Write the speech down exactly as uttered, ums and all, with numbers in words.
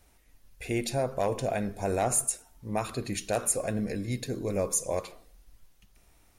Peter baute einen Palast, machte die Stadt zu einem Elite-Urlaubsort.